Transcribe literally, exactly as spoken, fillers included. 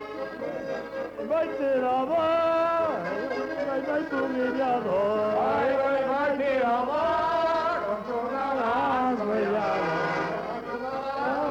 Ay,